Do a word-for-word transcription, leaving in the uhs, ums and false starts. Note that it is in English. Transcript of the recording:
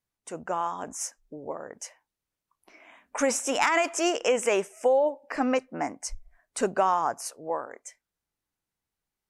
to God's Word. Christianity is a full commitment to God's Word.